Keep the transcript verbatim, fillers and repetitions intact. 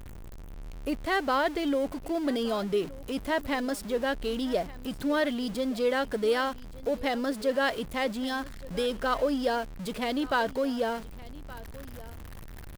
इत्थै बाह्‌र दे लोक घूमने ई औंदे इत्थै फैमस जगह केह्ड़ी ऐ इत्थुआं रिलीजन जेह्ड़ा कदेहा ओह् फैमस जगह इत्थै जि'यां देवका होई आ जखैनी पार्क होई आ